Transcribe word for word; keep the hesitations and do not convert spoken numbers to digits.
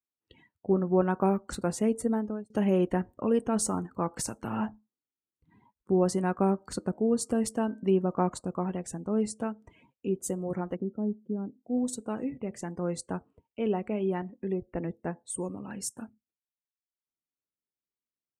kun vuonna kaksituhattaseitsemäntoista heitä oli tasan kaksisataa. Vuosina kaksituhattakuusitoista kaksituhattakahdeksantoista itsemurhan teki kaikkiaan kuusisataayhdeksäntoista eläkeiän ylittänyttä suomalaista.